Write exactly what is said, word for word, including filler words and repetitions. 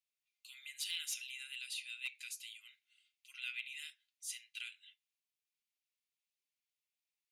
Comienza en la salida de la ciudad de Castellón por la avenida Central.